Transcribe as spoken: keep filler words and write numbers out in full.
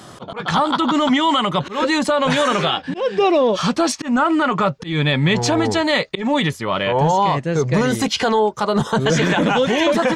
これ監督の妙なのか、プロデューサーの妙なのか。なんだろう。果たして何なのかっていうね、めちゃめちゃね、エモいですよ、あれ。確かに確かに。分析家の方の話だ。